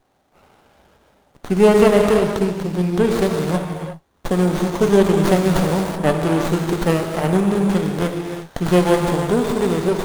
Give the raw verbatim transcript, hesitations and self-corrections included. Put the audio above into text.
기대하지 않았던 부분도 있었네요. 저는 우선 코디와 동상에서 남들을 그렇게 잘 안 웃는 편인데 두세 번 정도 소리내서